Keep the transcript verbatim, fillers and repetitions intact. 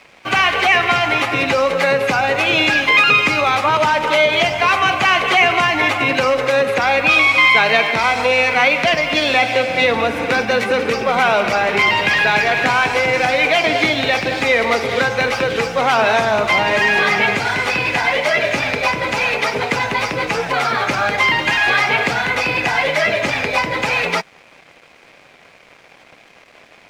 ठाणे रायगड जिल्ह्यात famous brothers group हा भारी, साऱ्या ठाणे रायगड जिल्ह्यात फेमस ब्रदर्स ग्रुप हा भारी.